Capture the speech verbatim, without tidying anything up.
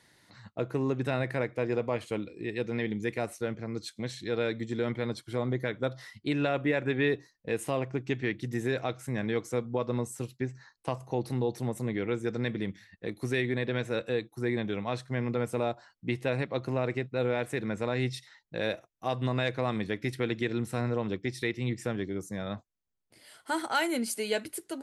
Akıllı bir tane karakter ya da başrol ya da ne bileyim zekası ön planda çıkmış ya da gücüyle ön plana çıkmış olan bir karakter illa bir yerde bir e, salaklık yapıyor ki dizi aksın yani. Yoksa bu adamın sırf biz tat koltuğunda oturmasını görürüz ya da ne bileyim e, Kuzey Güney'de mesela e, Kuzey Güney diyorum, Aşk-ı Memnu'da mesela Bihter hep akıllı hareketler verseydi mesela hiç e, Adnan'a yakalanmayacaktı. Hiç böyle gerilim sahneleri olmayacaktı. Hiç reyting yükselmeyecek diyorsun yani. Ha aynen işte ya, bir tık da